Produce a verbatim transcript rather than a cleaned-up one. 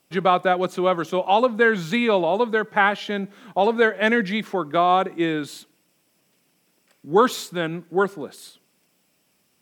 about that whatsoever. So all of their zeal, all of their passion, all of their energy for God is worse than worthless.